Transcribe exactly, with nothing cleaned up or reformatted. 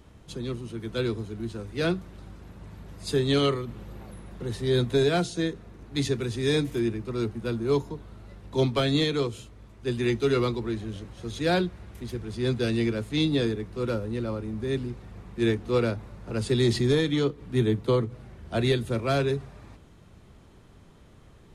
Señor subsecretario José Luis Argián, señor presidente de A C E, vicepresidente, director del Hospital de Ojo, compañeros del directorio del Banco Provincial Social, vicepresidente Daniel Grafiña, directora Daniela Barindelli, directora Araceli Desiderio, director Ariel Ferrares,